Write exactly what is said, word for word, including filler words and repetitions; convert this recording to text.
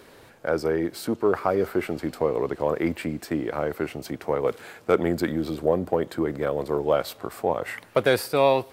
as a super high-efficiency toilet, what they call an H E T, high-efficiency toilet. That means it uses one point two eight gallons or less per flush. But there's still